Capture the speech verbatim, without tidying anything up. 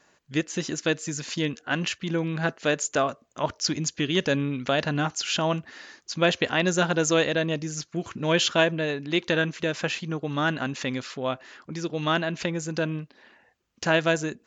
witzig ist, weil es diese vielen Anspielungen hat, weil es da auch zu inspiriert, dann weiter nachzuschauen. Zum Beispiel eine Sache, da soll er dann ja dieses Buch neu schreiben, da legt er dann wieder verschiedene Romananfänge vor. Und diese Romananfänge sind dann teilweise